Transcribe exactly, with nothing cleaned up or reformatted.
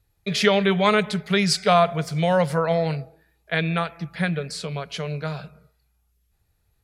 She only wanted to please God with more of her own and not dependent so much on God.